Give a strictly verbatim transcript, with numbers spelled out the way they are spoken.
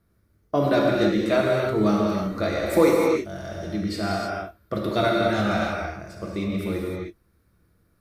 Oh, menjadikan ruang terbuka ya, void. Nah, jadi bisa pertukaran udara seperti ini void.